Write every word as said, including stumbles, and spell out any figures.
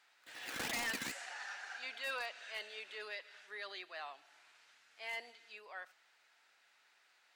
And you do it, and you do it really well. And you are